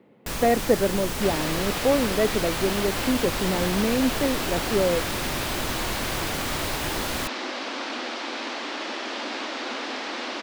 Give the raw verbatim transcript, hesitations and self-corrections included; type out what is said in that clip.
Perse per molti anni e poi invece dal duemilacinque finalmente la sua